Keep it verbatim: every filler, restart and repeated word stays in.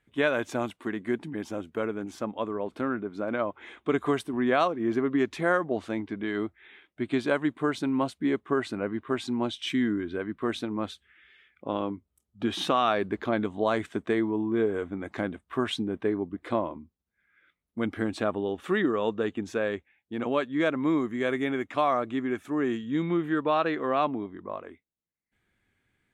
Yeah, that sounds pretty good to me. It sounds better than some other alternatives I know. But of course, the reality is it would be a terrible thing to do, because every person must be a person. Every person must choose. Every person must um, decide the kind of life that they will live and the kind of person that they will become. When parents have a little three-year-old, they can say, you know what, you got to move. You got to get into the car. I'll give you the three. You move your body or I'll move your body.